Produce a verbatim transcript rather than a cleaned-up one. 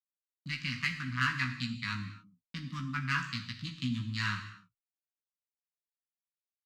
ได้แก้ไขปัญหาอย่างจริงจังเป็นทนปัญหาเศรษฐกิจที่ยุ่งยาก